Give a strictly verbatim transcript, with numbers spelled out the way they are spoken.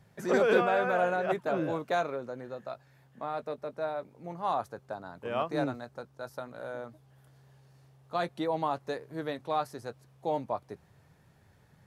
Jotta mä ymmärrän enää mitään, puhun kärryiltä, niin tota, mä, tota, tää mun haaste tänään, kun Joo. mä tiedän, että tässä on ö, kaikki omat hyvin klassiset kompaktit